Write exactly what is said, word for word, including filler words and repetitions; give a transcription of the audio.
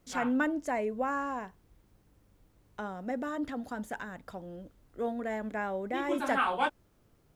ฉันมั่นใจว่าแม่บ้านทำความสะอาดของโรงแรมเราได้จัด